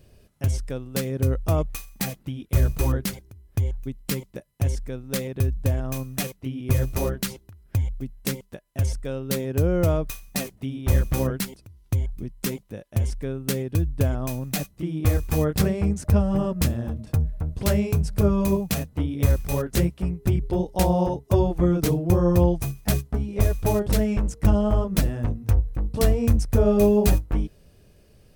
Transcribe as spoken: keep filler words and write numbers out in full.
Escalator up at the airport. We take the escalator down at the airport. We take the escalator up at the airport. We take the escalator down at the airport. Planes come and planes go at the airport, taking people all over the world. At the airport, planes come and planes go.